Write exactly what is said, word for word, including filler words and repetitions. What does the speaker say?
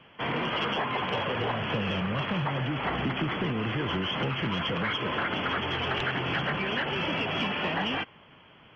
Da nossa rádio e que o Senhor Jesus continue te abençoando.